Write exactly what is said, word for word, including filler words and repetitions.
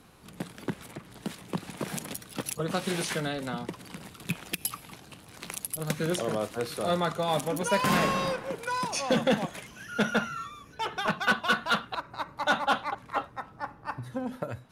What if I threw this grenade now? What if I threw this grenade? This oh my god, what was that grenade? No! Oh, fuck.